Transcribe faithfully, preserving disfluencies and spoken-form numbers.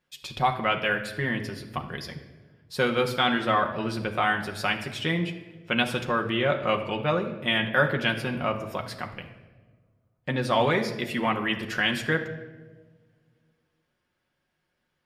to talk about their experiences of fundraising. So those founders are Elizabeth Irons of Science Exchange, Vanessa Torrevilla of Goldbelly, and Erica Jensen of The Flex Company. And as always, if you want to read the transcript